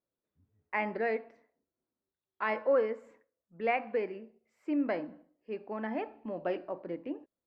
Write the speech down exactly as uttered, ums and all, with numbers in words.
Android, आय O S, blackberry, सिम्बाइन हे कोण आहेत? Mobile operating